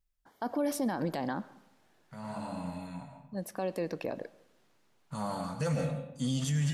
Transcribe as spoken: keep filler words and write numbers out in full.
あ、これしな、みたいな。あ疲れてる時ある。あ、ああ、でも、いい充実